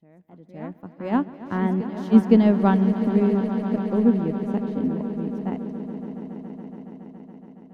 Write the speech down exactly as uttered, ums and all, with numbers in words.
editor, Fakhria, and she's going to run through the overview of the section, what we expect.